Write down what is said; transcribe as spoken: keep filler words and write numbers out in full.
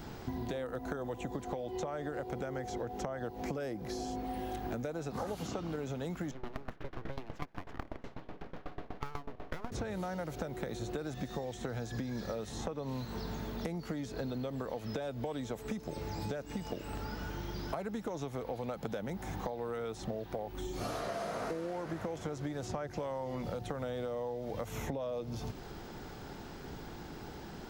there occur what you could call tiger epidemics or tiger plagues. And that is that all of a sudden there is an increase. I would say in nine out of ten cases that is because there has been a sudden increase in the number of dead bodies of people, dead people. Either because of, a, of an epidemic, cholera, smallpox, or because there has been a cyclone, a tornado, a flood.